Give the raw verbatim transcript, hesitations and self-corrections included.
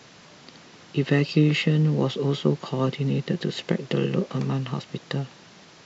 evacuation was also coordinated to spread the load among hospitals